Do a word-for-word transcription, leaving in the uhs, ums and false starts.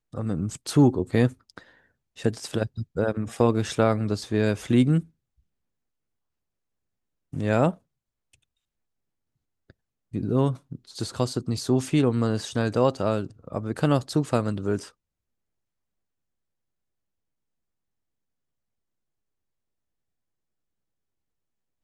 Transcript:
Ah, mit dem Zug, okay. Ich hätte jetzt vielleicht ähm, vorgeschlagen, dass wir fliegen. Ja, wieso? Das kostet nicht so viel und man ist schnell dort. al- Aber wir können auch Zug fahren, wenn du willst.